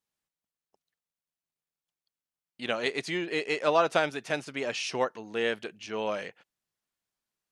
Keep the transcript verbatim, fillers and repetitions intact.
You know, it, it's it, it, a lot of times it tends to be a short-lived joy.